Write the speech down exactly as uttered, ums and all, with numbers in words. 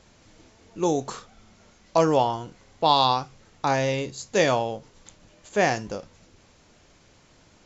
Look around, but I still find